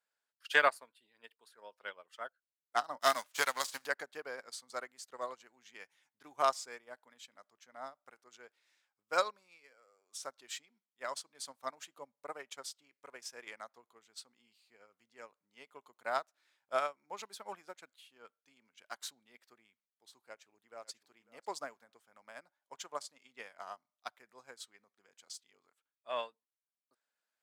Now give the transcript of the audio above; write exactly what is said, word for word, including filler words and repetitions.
Včera som ti hneď posielal trailer však. Áno, áno, včera vlastne vďaka tebe som zaregistroval, že už je druhá séria konečne natočená, pretože veľmi sa teším. Ja osobne som fanúšikom prvej časti, prvej série natoľko, že som ich videl niekoľkokrát. Možno by sme mohli začať tým, že ak sú niektorí poslucháči, diváci, ktorí nepoznajú tento fenomén, o čo vlastne ide a aké dlhé sú jednotlivé časti, Jozef?